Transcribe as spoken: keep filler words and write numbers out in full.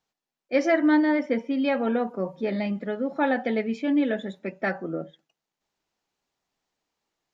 Es hermana de Cecilia Bolocco, quien la introdujo a la televisión y los espectáculos.